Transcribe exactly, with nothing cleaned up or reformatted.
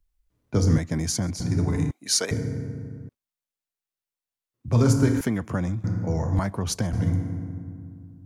Doesn't make any sense either way you say it. Ballistic fingerprinting or micro-stamping